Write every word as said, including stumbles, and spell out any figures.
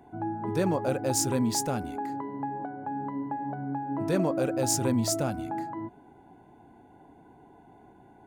Demo R S Remi Staniek. Demo R S Remi Staniek.